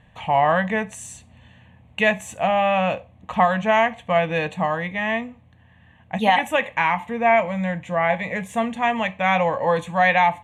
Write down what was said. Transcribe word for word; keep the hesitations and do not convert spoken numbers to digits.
car gets gets uh carjacked by the Atari gang. I yeah. think it's like after that when they're driving. It's sometime like that, or or it's right after.